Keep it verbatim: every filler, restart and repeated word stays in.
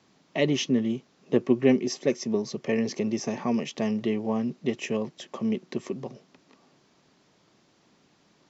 additionally the programme is flexible so parents can decide how much time they want their child to commit to football